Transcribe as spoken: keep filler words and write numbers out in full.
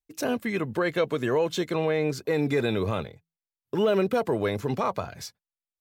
It's time for you to break up with your old chicken wings and get a new honey. Lemon pepper wing from Popeyes.